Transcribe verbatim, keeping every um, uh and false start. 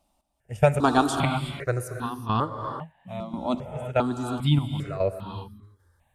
Ich fand es immer ganz schön, wenn es so warm war. Ähm, und ich musste da mit diesem Dino rumlaufen.